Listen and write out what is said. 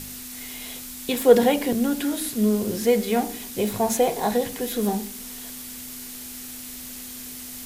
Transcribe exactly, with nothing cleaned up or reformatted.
Il faudrait que nous tous nous aidions les Français à rire plus souvent.